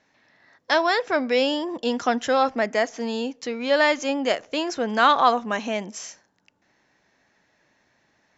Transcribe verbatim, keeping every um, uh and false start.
I went from being in control of my destiny to realising that things were now out of my hands.